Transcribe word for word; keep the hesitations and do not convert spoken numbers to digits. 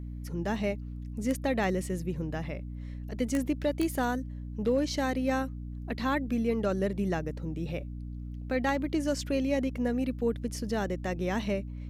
ਹੁੰਦਾ ਹੈ, ਜਿਸ ਦਾ ਡਾਇਲਿਸਿਸ ਵੀ ਹੁੰਦਾ ਹੈ ਅਤੇ ਜਿਸ ਦੀ ਪ੍ਰਤੀ ਸਾਲ ਦੋ ਇਸ਼ਾਰੀਆ ਅਠਾਹਠ ਬਿਲੀਅਨ ਡਾਲਰ ਦੀ ਲਾਗਤ ਹੁੰਦੀ ਹੈ। ਪਰ ਡਾਇਬਟੀਜ਼ ਆਸਟ੍ਰੇਲੀਆ ਦੀ ਇੱਕ ਨਵੀਂ ਰਿਪੋਰਟ ਵਿੱਚ ਸੁਝਾਅ ਦਿੱਤਾ ਗਿਆ ਹੈ